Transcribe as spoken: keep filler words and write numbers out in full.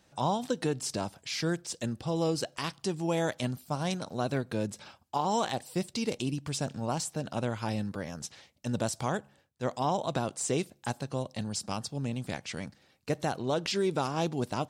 All the good stuff, shirts and polos, activewear, and fine leather goods, all at fifty to eighty percent less than other high-end brands. And the best part? They're all about safe, ethical, and responsible manufacturing. Get that luxury vibe without